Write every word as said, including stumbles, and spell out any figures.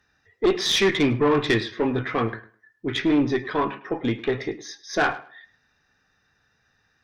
It's shooting branches from the trunk, which means it can't properly get its sap.